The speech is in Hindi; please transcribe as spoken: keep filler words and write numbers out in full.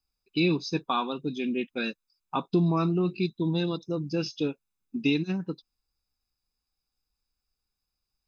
कि उससे पावर को जनरेट करे। अब तुम मान लो कि तुम्हें मतलब जस्ट देना है तो